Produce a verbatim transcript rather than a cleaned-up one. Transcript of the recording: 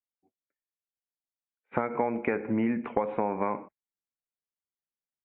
cinquante-quatre mille trois cent vingt.